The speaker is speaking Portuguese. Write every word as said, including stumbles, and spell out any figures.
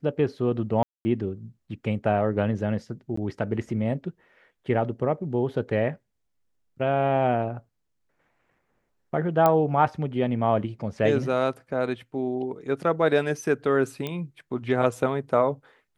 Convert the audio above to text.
da pessoa, do dono, do, de quem está organizando esse, o estabelecimento, tirar do próprio bolso até, para ajudar o máximo de animal ali que consegue, né? Exato, cara. Tipo, eu trabalhando nesse setor assim, tipo, de ração e tal.